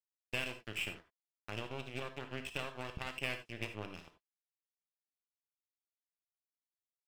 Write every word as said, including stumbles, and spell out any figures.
That is for sure. I know those of you out there have reached out, want a podcast, you're getting one now.